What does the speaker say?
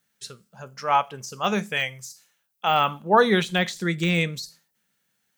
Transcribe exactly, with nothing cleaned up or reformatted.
have, have dropped and some other things. Um, Warriors next three games,